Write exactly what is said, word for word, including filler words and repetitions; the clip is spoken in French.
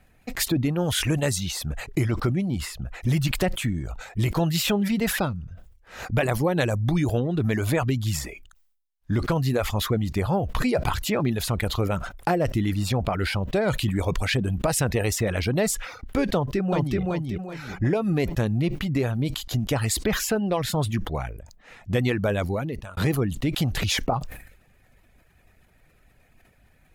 Le texte dénonce le nazisme et le communisme, les dictatures, les conditions de vie des femmes. Balavoine a la bouille ronde, mais le verbe aiguisé. Le candidat François Mitterrand, pris à partie en mille neuf cent quatre-vingts à la télévision par le chanteur qui lui reprochait de ne pas s'intéresser à la jeunesse, peut en témoigner. En témoigner. L'homme est un épidermique qui ne caresse personne dans le sens du poil. Daniel Balavoine est un révolté qui ne triche pas.